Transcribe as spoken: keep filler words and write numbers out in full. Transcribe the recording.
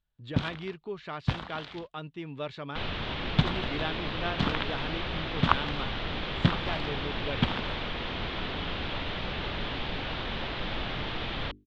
जहाँगीरको शासनकालको अन्तिम वर्षमा उनी बिरामी हुँदा नूरजहाँले उनको नाममा सिक्का निर्मित गरे।